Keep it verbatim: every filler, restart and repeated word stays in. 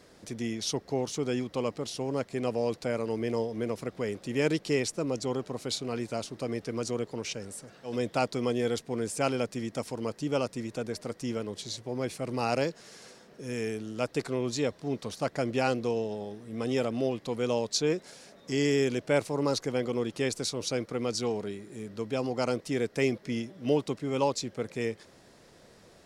di soccorso ed aiuto alla persona che una volta erano meno, meno frequenti. Vi è richiesta maggiore professionalità, assolutamente maggiore conoscenza. È aumentato in maniera esponenziale l'attività formativa e l'attività addestrativa, non ci si può mai fermare. Eh, la tecnologia appunto sta cambiando in maniera molto veloce e le performance che vengono richieste sono sempre maggiori. E dobbiamo garantire tempi molto più veloci perché